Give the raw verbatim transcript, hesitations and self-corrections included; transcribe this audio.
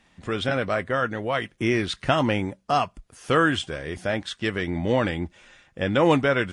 presented by Gardner White, is coming up Thursday, Thanksgiving morning, and no one better to